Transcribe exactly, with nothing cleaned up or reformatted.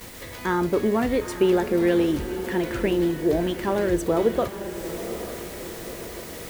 Um, but we wanted it to be like a really kind of creamy, warmy colour as well. We've got